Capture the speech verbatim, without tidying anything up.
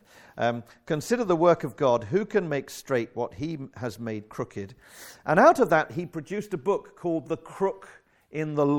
Um, consider the work of God. Who can make straight what he has made crooked? And out of that he produced a book called The Crook in the